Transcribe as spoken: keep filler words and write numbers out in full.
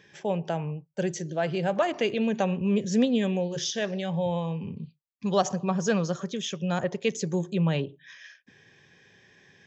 фон там тридцять два гігабайти, і ми там змінюємо лише в нього, власник магазину захотів, щоб на етикетці був імей.